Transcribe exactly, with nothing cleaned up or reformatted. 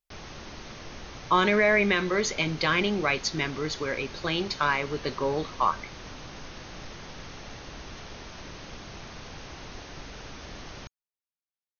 Honorary members and dining rights members wear a plain tie with a gold hawk.